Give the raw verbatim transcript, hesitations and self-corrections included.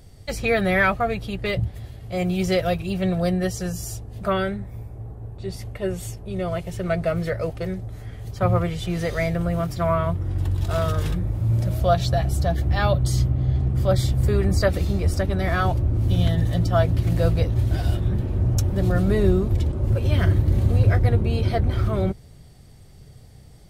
Just here and there. I'll probably keep it and use it like even when this is gone. Just because, you know, like I said, my gums are open. So I'll probably just use it randomly once in a while um, to flush that stuff out. Flush food and stuff that can get stuck in there out. And until I can go get um, them removed. But yeah, we are going to be heading home.